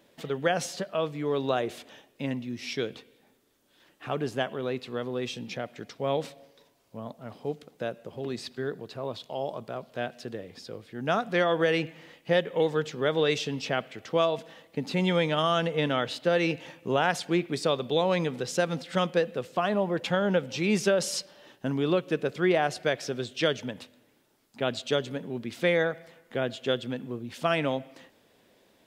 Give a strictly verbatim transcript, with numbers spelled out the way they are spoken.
for the rest of your life, and you should. How does that relate to Revelation chapter twelve? Well, I hope that the Holy Spirit will tell us all about that today. So if you're not there already, head over to Revelation chapter twelve. Continuing on in our study, last week we saw the blowing of the seventh trumpet, the final return of Jesus, and we looked at the three aspects of his judgment. God's judgment will be fair, God's judgment will be final,